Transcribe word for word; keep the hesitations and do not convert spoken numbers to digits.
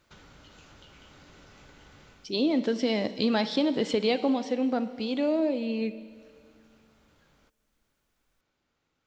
Sí, entonces imagínate, sería como ser un vampiro y